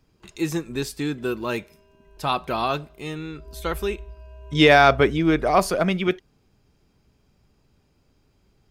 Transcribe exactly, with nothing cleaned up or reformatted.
Isn't this dude the like top dog in Starfleet? Yeah, but you would also, I mean, you would